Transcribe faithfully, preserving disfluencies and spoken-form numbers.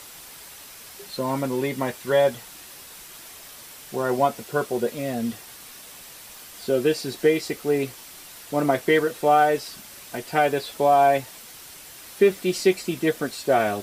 So I'm going to leave my thread where I want the purple to end. So this is basically one of my favorite flies. I tie this fly fifty, sixty different styles.